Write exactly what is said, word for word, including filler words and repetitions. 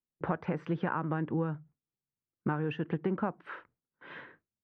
Potthässliche Armbanduhr. Mario schüttelt den Kopf.